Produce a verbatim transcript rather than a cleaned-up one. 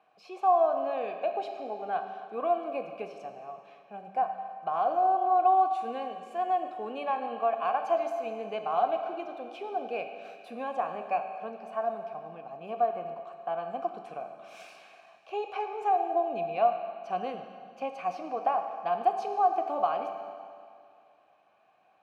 시선을 뺏고 싶은 거구나, 이런 게 느껴지잖아요. 그러니까 마음으로 주는 쓰는 돈이라는 걸 알아차릴 수 있는 내 마음의 크기도 좀 키우는 게 중요하지 않을까. 그러니까 사람은 경험을 많이 해봐야 되는 것 같다라는 생각도 들어요. 케이 팔공삼공 님이요. 저는 제 자신보다 남자친구한테 더 많이